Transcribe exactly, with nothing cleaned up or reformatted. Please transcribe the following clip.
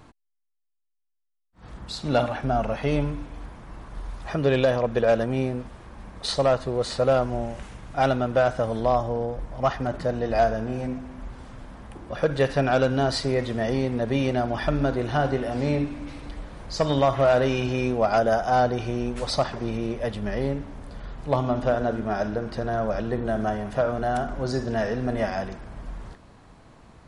بسم الله الرحمن الرحيم. الحمد لله رب العالمين، الصلاة والسلام على من بعثه الله رحمة للعالمين وحجة على الناس أجمعين، نبينا محمد الهادي الأمين صلى الله عليه وعلى آله وصحبه أجمعين. اللهم انفعنا بما علمتنا وعلمنا ما ينفعنا وزدنا علما يا عالم.